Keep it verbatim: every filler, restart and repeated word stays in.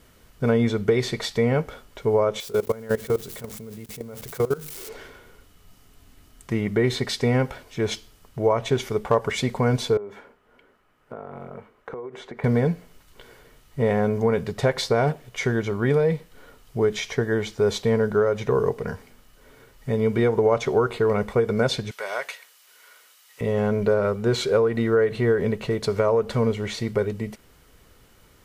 Then I use a basic stamp to watch the binary codes that come from the D T M F decoder. The basic stamp just watches for the proper sequence of uh, codes to come in, and when it detects that, it triggers a relay, which triggers the standard garage door opener. And you'll be able to watch it work here when I play the message back. And uh, this L E D right here indicates a valid tone is received by the D T M.